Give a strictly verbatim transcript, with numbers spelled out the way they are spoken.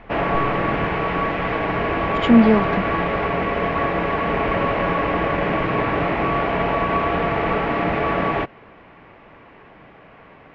В чем дело-то?